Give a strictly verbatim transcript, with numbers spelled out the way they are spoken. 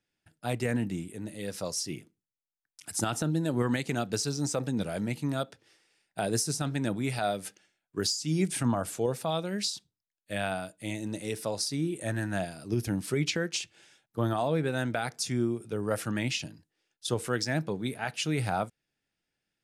identity in the A F L C. It's not something that we're making up. This isn't something that I'm making up. Uh, this is something that we have received from our forefathers uh, in the A F L C and in the Lutheran Free Church, going all the way but then back to the Reformation. So, for example, we actually have